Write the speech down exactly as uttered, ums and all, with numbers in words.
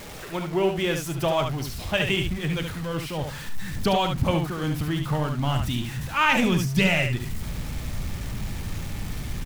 when Wilby as the dog was playing in the commercial dog poker and three-card Monty. I was dead.